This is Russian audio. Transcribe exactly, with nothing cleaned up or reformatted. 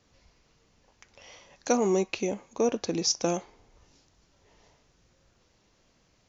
калмыкия город элиста